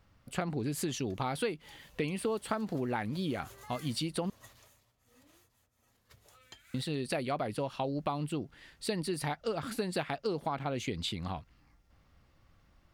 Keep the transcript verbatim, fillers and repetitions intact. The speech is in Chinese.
川普是 百分之四十五， 所以等于说川普染疫啊，好以及总是在摇摆州毫无帮助，甚至才恶甚至还恶化他的选情哈。